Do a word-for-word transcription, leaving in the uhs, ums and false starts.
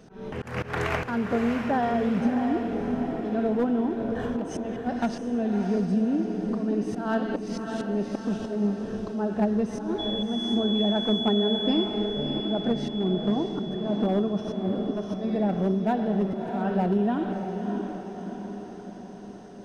Antonita y Jimmy, enhorabuena, ha sido una il·lusió, Jimmy, comenzar como, como alcaldesa. No me olvidará acompañante, lo aprecio un montón, a todos los, los de la ronda y de la vida.